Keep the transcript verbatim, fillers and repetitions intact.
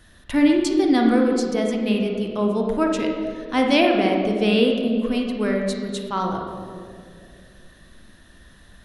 Turning to the number which designated the oval portrait, I there read the vague and quaint words which follow.